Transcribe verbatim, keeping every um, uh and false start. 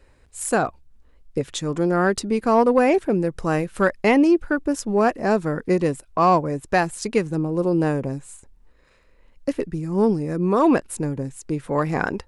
So, if children are to be called away from their play for any purpose whatever, it is always best to give them a little notice, if it be only a moment's notice beforehand.